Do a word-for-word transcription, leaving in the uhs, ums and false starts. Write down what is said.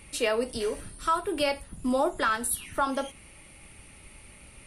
share with you how to get more plants from the